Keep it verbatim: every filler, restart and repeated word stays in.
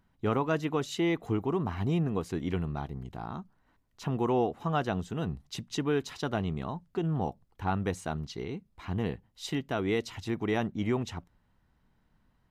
여러 가지 것이 골고루 많이 있는 것을 이루는 말입니다. 참고로 황하장수는 집집을 찾아다니며 끈목, 담배쌈지, 바늘, 실 따위에 자질구레한 일용잡